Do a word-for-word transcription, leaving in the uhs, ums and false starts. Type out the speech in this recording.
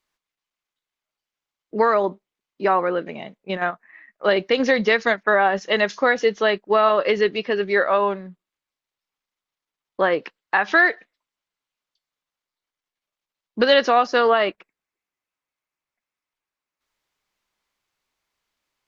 world y'all were living in, you know? Like things are different for us. And of course it's like, well, is it because of your own like effort? But then it's also like